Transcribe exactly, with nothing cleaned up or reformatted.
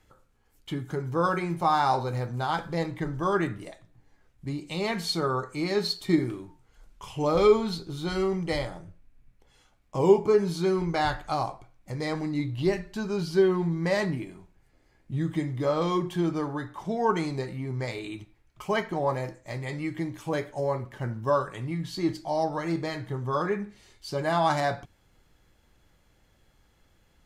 to converting files that have not been converted yet, the answer is to close Zoom down, open Zoom back up, and then when you get to the Zoom menu, you can go to the recording that you made, click on it, and then you can click on convert. And you can see it's already been converted. So now I have